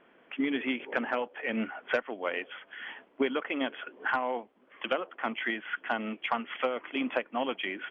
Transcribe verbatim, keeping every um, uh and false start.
community can help in several ways. We're looking at how developed countries can transfer clean technologies